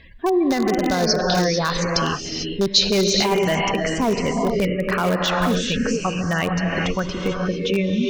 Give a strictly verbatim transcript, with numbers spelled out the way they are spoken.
I remember the buzz of curiosity which his advent excited within the college precincts on the night of the twenty-fifth of June.